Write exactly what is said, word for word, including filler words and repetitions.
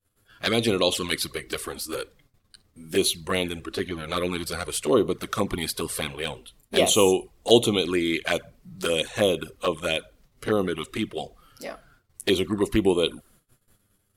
I imagine it also makes a big difference that this brand in particular, not only does it have a story, but the company is still family owned. And yes. so ultimately at the head of that pyramid of people yeah. is a group of people that